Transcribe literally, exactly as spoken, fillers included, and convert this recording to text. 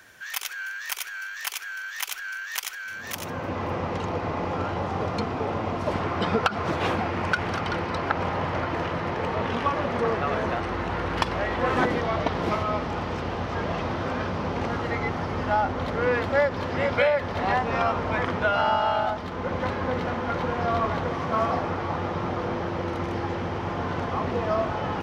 둘, 셋, 백. 안녕하세요. 고맙습니다.